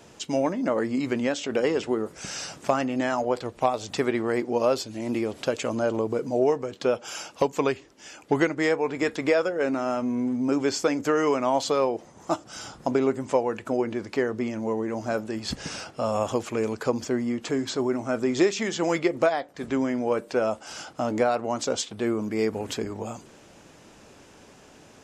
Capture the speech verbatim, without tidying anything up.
this morning, or even yesterday, as we were finding out what their positivity rate was, and Andy will touch on that a little bit more. But uh, hopefully, we're going to be able to get together and um, move this thing through, and also I'll be looking forward to going to the Caribbean where we don't have these. Uh, hopefully it'll come through you too, so we don't have these issues, and we get back to doing what uh, uh, God wants us to do and be able to uh,